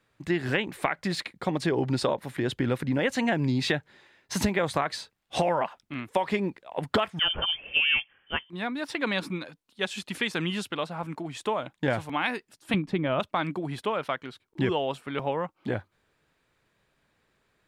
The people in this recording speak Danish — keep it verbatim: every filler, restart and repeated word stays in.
det rent faktisk kommer til at åbne sig op for flere spillere. Fordi når jeg tænker Amnesia, så tænker jeg jo straks horror. Mm. Fucking godt. Jamen, jeg tænker mere sådan, jeg synes, de fleste Amnesia-spil også har haft en god historie. Ja. Så for mig tænker jeg også bare en god historie, faktisk. Yep. Udover selvfølgelig horror. Ja.